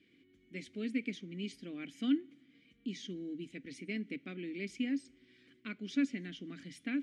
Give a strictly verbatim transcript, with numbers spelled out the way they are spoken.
después de que su ministro Garzón y su vicepresidente Pablo Iglesias acusasen a Su Majestad